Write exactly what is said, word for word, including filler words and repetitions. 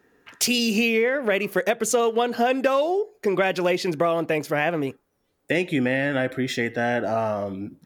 T here, ready for episode one hundred. Congratulations, bro, and thanks for having me. Thank you, man. I appreciate that. Um,